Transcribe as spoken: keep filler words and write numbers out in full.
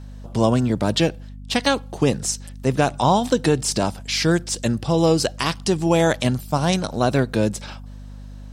Blowing your budget? Check out Quince. They've got all the good stuff, shirts and polos, activewear, and fine leather goods,